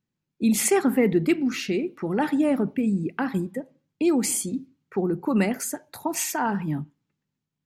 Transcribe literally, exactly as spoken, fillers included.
Il servait de débouché pour l'arrière-pays aride et aussi pour le commerce transsaharien.